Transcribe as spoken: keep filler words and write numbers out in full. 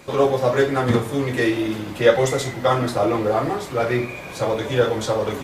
Ο τρόπος θα πρέπει να μειωθούν και η, και η απόσταση που κάνουμε στα long run μας, δηλαδή Σαββατοκύριακο με Σαββατοκύριακο.